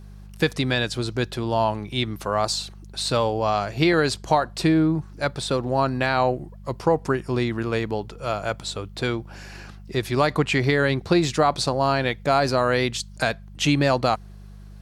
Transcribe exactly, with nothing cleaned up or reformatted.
fifty minutes was a bit too long even for us. So uh, here is part two, episode one, now appropriately relabeled uh, episode two. If you like what you're hearing, please drop us a line at guysrh at gmail dot com.